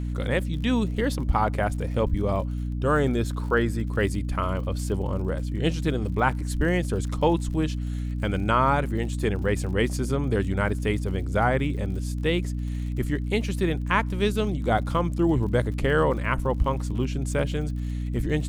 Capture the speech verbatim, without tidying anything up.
And if you do, here's some podcasts to help you out during this crazy, crazy time of civil unrest. If you're interested in the Black experience, there's Code Switch and The Nod. If you're interested in race and racism, there's United States of Anxiety and The Stakes. If you're interested in activism, you got Come Through with Rebecca Carroll and Afro Punk Solution Sessions. If you're interested